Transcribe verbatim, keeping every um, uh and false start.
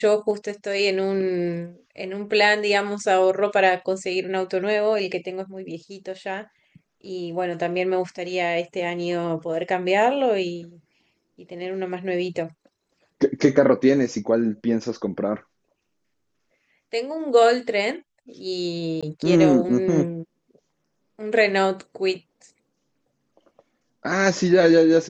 yo justo estoy en un, en un plan, digamos, ahorro para conseguir un auto nuevo. El que tengo es muy viejito ya. Y bueno, también me gustaría este año poder cambiarlo y, y tener uno más nuevito. ¿Qué, qué carro tienes y cuál piensas comprar? Tengo un Gold Trend y quiero Mm, ujú. un, un Renault Kwid. Ah, sí, ya, ya, ya sé